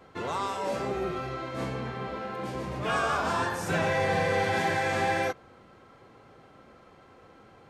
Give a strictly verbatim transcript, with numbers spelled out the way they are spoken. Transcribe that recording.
God save.